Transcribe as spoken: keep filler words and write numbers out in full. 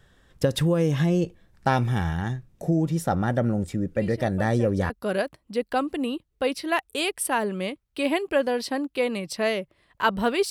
จะช่วยให้ตามหาคู่ที่สามารถดำรงชีวิตไปด้วยกันได้ยาวๆकरत जे कंपनी पिछला एक साल में केहन प्रदर्शन केने छै आ भविष्य